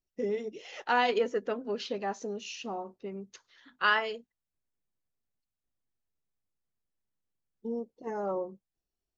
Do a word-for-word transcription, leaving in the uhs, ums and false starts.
Ai, ia ser tão bom chegar assim no shopping. Ai, então.